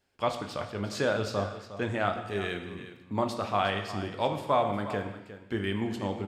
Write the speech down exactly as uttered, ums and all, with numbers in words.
brætspil sagt. Ja, man ser altså den her øh, Monster High sådan lidt oppefra, hvor man kan bevæge musen over